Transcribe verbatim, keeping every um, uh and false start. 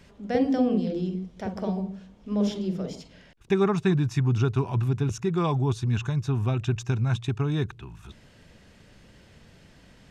będą mieli taką możliwość. W tegorocznej edycji budżetu obywatelskiego o głosy mieszkańców walczy czternaście projektów.